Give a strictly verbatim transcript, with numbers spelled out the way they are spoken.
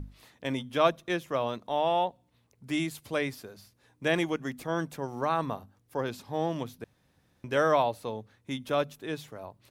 and he judged Israel in all these places. Then he would return to Ramah, for his home was there. There also he judged Israel.